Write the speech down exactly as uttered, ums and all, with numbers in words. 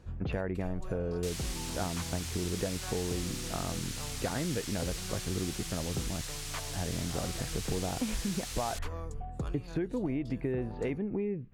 charity game for um, thanks to the Danny Cawley um, game, but you know that's like a little bit different. I wasn't like having an anxiety attack before that. Yeah. But it's super weird because even with